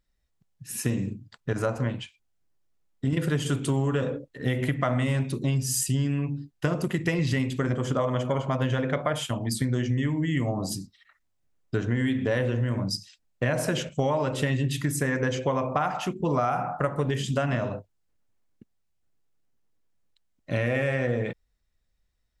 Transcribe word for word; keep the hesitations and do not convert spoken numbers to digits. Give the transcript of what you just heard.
Sim, exatamente. Infraestrutura, equipamento, ensino, tanto que tem gente, por exemplo, eu estudava numa escola chamada Angélica Paixão, isso em dois mil e onze, dois mil e dez, dois mil e onze. Essa escola tinha gente que saía da escola particular para poder estudar nela. É,